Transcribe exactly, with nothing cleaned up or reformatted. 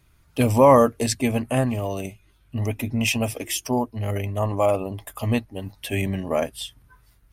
The award is given annually in recognition of extraordinary non-violent commitment to human rights.